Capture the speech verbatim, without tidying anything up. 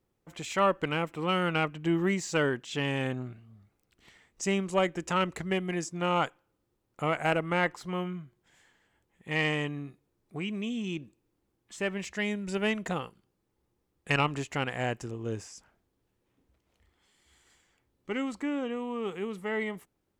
have to sharpen, I have to learn, I have to do research, and it seems like the time commitment is not uh, at a maximum, and we need seven streams of income. And I'm just trying to add to the list. But it was good. It was, it was very inf-